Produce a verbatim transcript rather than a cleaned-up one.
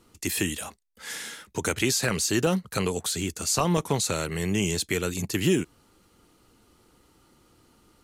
nittiofyra. På Caprice hemsida kan du också hitta samma konsert med en nyinspelad intervju